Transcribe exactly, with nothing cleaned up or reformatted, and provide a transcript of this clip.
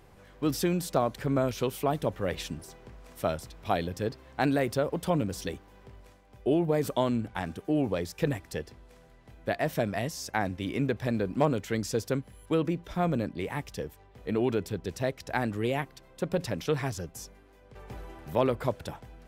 will soon start commercial flight operations, first piloted and later autonomously. Always on and always connected. The F M S and the independent monitoring system will be permanently active in order to detect and react to potential hazards. Volocopter,